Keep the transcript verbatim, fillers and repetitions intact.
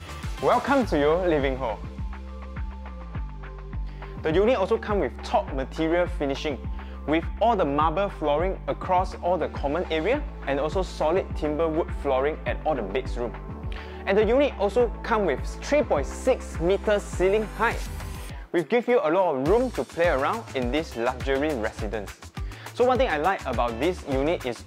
Welcome to your living hall. The unit also comes with top material finishing, with all the marble flooring across all the common area and also solid timber wood flooring at all the bedrooms. And the unit also comes with three point six meter ceiling height, which gives you a lot of room to play around in this luxury residence. So one thing I like about this unit is